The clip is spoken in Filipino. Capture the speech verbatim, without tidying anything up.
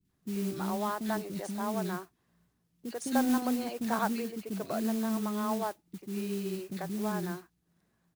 Maawatan iti asawa na. Katan naman niya ikahabilit iti kabaanan na mangawat iti kadwa na.